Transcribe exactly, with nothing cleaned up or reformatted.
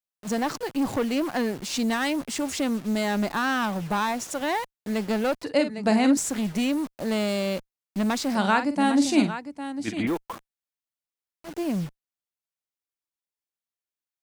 אז אנחנו יכולים על שיניים, שוב שהם מהמאה ה-ארבע עשרה, לגלות בהם שרידים למה שהרג את האנשים. בדיוק. מדהים.